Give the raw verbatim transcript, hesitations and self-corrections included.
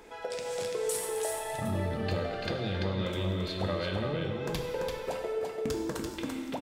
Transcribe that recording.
Tak to nie ma na linii spravenou.